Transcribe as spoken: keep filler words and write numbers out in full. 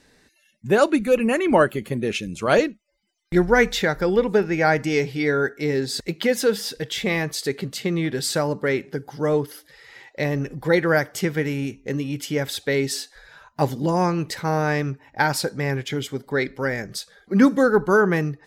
they'll be good in any market conditions, right? You're right, Chuck. A little bit of the idea here is it gives us a chance to continue to celebrate the growth and greater activity in the E T F space of long-time asset managers with great brands. Neuberger Berman